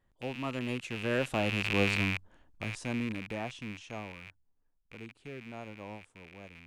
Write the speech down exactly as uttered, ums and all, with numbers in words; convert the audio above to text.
Old Mother Nature verified his wisdom by sending a dashing shower, but he cared not at all for a wetting.